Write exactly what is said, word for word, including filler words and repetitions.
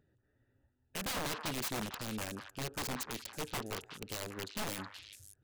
Every mark that you see in the timeline represents a special work the browser is showing.